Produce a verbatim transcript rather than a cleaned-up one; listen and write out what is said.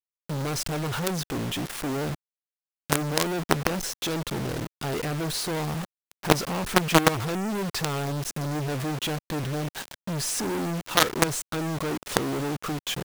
You must have a husband, you fool, and one of the best gentlemen I ever saw has offered you a hundred times, and you have rejected him, you silly, heartless, ungrateful little creature.